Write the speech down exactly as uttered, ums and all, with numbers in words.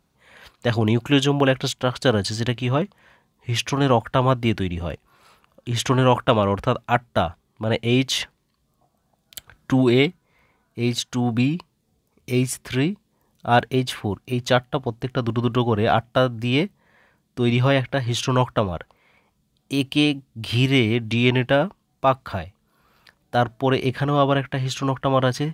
দেখো নিউক্লিওজোম বলে একটা স্ট্রাকচার আছে, যেটা কি হয় হিস্টোনের অক্টামার দিয়ে তৈরি হয়। হিস্টোনের অক্টামার অর্থাৎ আটটা, মানে এইচ টু এ, H two B, H three আর এইচ ফোর, এই চারটা প্রত্যেকটা দুটো দুটো করে আটটা দিয়ে তৈরি হয় একটা হিস্টোন অক্টামার। একে ঘিরে ডিএনএটা পাক খায়। তারপরে এখানেও আবার একটা হিস্টোন অক্টামার আছে,